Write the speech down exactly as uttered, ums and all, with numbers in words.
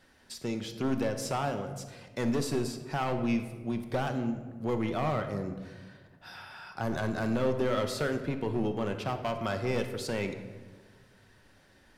things through that silence. And this is how we've we've gotten where we are. And I, I, I know there are certain people who will want to chop off my head for saying,